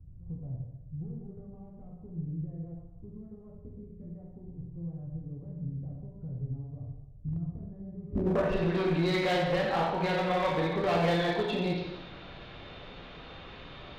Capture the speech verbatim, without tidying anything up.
होता है, वो वाटर मार्क आपको मिल जाएगा। उस वाटर मार्क पे क्लिक करके आपको उसको यहाँ से जो होगा डिलीट आपको कर देना होगा। यहाँ पर मैंने जो ऊपर से वीडियो दिए गाइस, देन आपको क्या करना होगा, बिल्कुल आगे आना है, कुछ नहीं